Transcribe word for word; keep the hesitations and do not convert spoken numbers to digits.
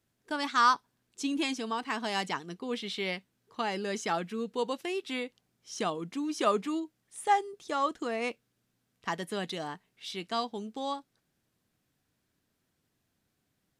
各位好，今天熊猫太后要讲的故事是《快乐小猪波波飞之小猪小猪三条腿》，它的作者是高洪波。